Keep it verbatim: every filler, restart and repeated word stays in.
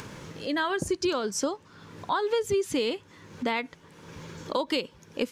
in our city also, always we say that okay, if